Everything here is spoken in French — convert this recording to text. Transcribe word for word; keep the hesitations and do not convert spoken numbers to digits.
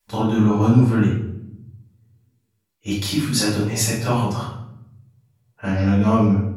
de le renouveler. Et qui vous a donné cet ordre? Un jeune homme